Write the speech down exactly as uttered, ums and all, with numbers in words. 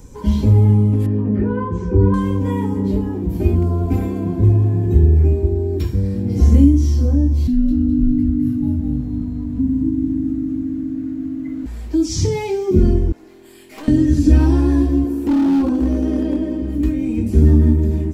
Don't say a word, 'cause I